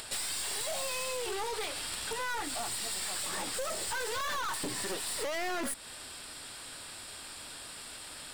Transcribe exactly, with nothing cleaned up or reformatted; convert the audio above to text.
Hey, hold it. Come on. Oh, oh, no. Ew, it's